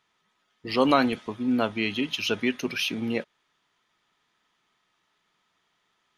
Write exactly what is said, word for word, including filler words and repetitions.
Żona nie powinna wiedzieć, że wieczór się nie